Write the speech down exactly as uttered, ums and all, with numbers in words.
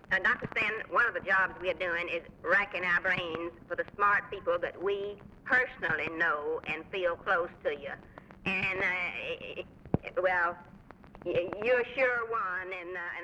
Uh, Doctor Stan, one of the jobs we're doing is racking our brains for the smart people that we personally know and feel close to you. And, uh, well, you're sure one, and, uh, and